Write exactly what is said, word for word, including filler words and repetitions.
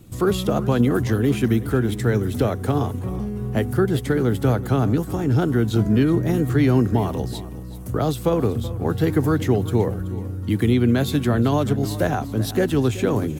First stop on your journey should be Curtis Trailers dot com. At Curtis Trailers dot com, you'll find hundreds of new and pre-owned models. Browse photos or take a virtual tour. You can even message our knowledgeable staff and schedule a showing